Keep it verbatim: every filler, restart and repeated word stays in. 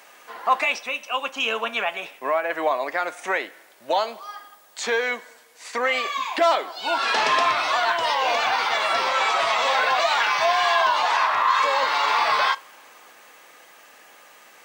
OK, Street, over to you when you're ready. Right, everyone, on the count of three. One, two, three, go!